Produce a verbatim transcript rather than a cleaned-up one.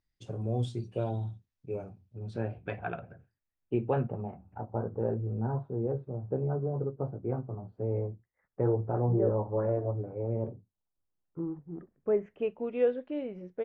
escuchar música y bueno, uno se despeja la verdad. Y cuéntame, aparte del gimnasio y eso, ¿has tenido algún otro pasatiempo? No sé, ¿te gustan los Yo, videojuegos, leer? ujú. Pues qué curioso que dices